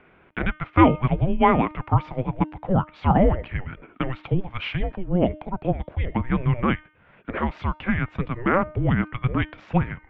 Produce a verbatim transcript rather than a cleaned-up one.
And it befell that a little while after Percival had left the court, Sir Owen came in, and was told of the shameful wrong put upon the queen by the unknown knight, and how Sir Kay had sent a mad boy after the knight to slay him.